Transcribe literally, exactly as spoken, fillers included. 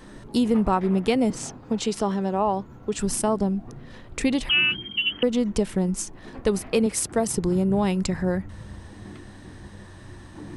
Even Bobby McGinnis, when she saw him at all, which was seldom, treated her with a frigid difference that was inexpressibly annoying to her.